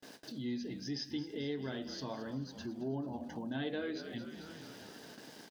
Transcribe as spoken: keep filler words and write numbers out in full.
use existing air raid sirens to warn of tornadoes and